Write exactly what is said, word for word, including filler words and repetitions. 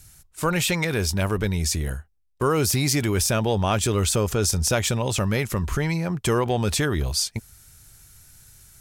Furnishing it has never been easier. Burrow's easy-to-assemble modular sofas and sectionals are made from premium, durable materials.